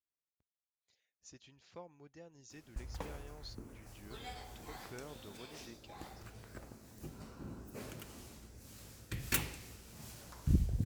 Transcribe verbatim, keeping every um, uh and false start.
C'est une forme modernisée de l'expérience du Dieu trompeur de René Descartes.